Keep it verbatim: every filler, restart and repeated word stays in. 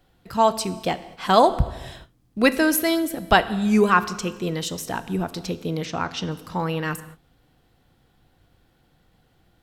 call to get help with those things, but you have to take the initial step. You have to take the initial action of calling and asking.